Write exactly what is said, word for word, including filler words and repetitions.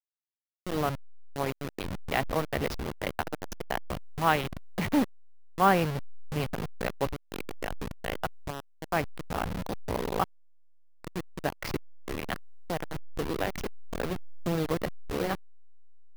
silloin voi hyvin ja että onnellisuus ei tarkoita sitä, että on vain, vain niin sanottuja positiivisia tunteita, vaan kaikki saa olla hyväksyttyinä, tervetulleeksi, toivotettuina.